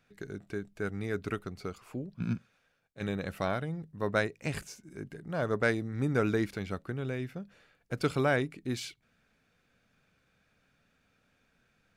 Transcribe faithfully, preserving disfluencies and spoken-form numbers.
te, ter neerdrukkend uh, gevoel. Mm. En een ervaring waarbij je echt, nou, waarbij je minder leeft dan je zou kunnen leven. En tegelijk is